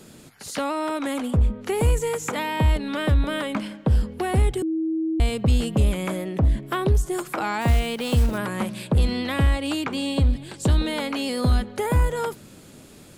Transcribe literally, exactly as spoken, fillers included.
So many things inside my mind. Where do I begin? I'm still fighting my inner redeem. So many what that of